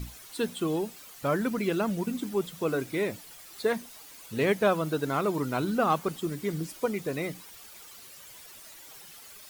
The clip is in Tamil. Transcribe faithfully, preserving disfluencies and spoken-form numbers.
அச்சச்சோ! தள்ளுபடி எல்லாம் முடிஞ்சு போச்சு போல இருக்கே. ச்சே! லேட்டா வந்ததுனால ஒரு நல்ல ஆப்பர்ச்சுனிட்டிய மிஸ் பண்ணிட்டனே.